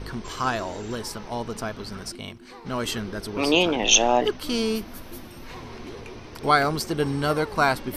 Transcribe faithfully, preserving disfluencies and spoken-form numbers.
compile a list of all the typos in this game. No, I shouldn't. That's a waste of time. Okay. Wow, I almost did another class before.